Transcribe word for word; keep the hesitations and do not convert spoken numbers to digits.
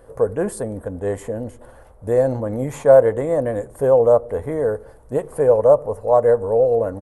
producing conditions, then when you shut it in and it filled up to here, it filled up with whatever oil and